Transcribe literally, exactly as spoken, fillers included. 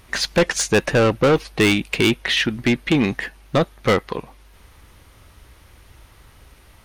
expects that her birthday cake should be pink, not purple.